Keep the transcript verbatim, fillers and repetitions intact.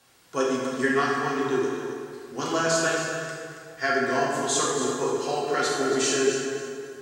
but you're not going to do it. One last thing, having gone full circle with what Paul pressed forward, we should